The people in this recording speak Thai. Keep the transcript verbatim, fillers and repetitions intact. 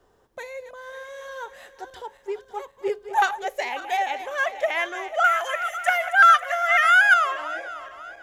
เป๊ะมากกระทบวิบวับวิบวับกับแสงแดดมากแกรู้ว่าวันนี้ใจมากเลยอ่ะ